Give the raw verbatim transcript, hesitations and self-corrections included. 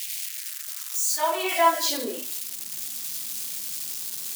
So many down the chimney.